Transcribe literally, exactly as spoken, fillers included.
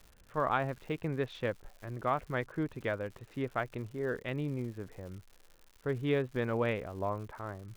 For I have taken this ship, and got my crew together to see if I can hear any news of him, for he has been away a long time.